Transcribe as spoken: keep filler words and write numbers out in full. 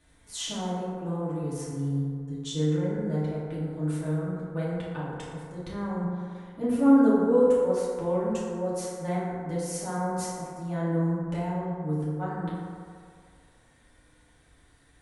Shining gloriously, the children, that had been confirmed, went out of the town, and from the wood was borne towards them the sounds of the unknown bell with wonder.